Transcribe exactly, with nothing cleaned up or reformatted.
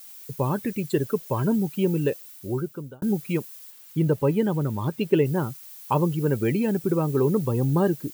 பாட்டு டீச்சருக்கு பணம் முக்கியம் இல்ல, ஒழுக்கம் தான் முக்கியம். இந்த பையன் அவன மாத்திக்கலைன்னா அவங்க இவன வெளிய அனுப்பிடுவாங்களோன்னு பயமா இருக்கு.